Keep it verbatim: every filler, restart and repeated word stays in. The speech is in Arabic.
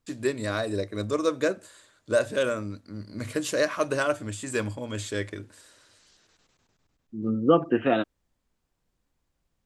الدنيا عادي، لكن الدور ده بجد لا فعلا م- ما كانش اي حد هيعرف يمشيه زي ما هو مشاه كده. بالظبط فعلا.